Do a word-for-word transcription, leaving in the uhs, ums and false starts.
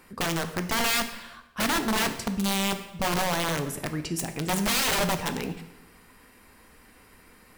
going out for dinner. I don't want to be blowing my nose every two seconds. It's very unbecoming.